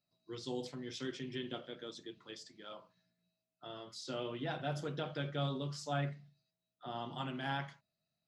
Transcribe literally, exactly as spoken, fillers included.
results from your search engine, DuckDuckGo is a good place to go. Um, so yeah, that's what DuckDuckGo looks like um, on a Mac.